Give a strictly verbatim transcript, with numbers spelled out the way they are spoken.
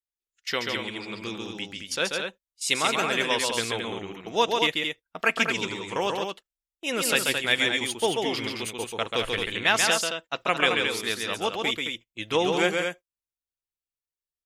В чем ему нужно было убедиться, Симага наливал себе новую рюмку водки, опрокидывал ее в рот и, насадив на вилку с полдюжины кусков картофеля или мяса, отправлял ее вслед за водкой и долго,